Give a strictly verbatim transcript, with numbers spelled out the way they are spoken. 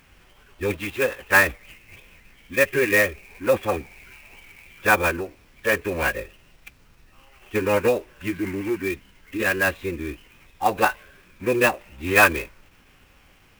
ယုံကြည်ချက်အတိုင်းလက်တွေ့လဲလှုပ်ဆောင်ကြပါလို့တိုက်တွန်းပါတယ်ကျွန်တော်တို့ပြည်သူလူထုတွေတရားနာရှင်တွေအောက်ကလွတ်မြောက်ရရမယ်